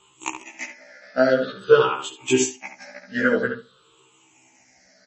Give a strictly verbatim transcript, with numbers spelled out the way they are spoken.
And that just, you know,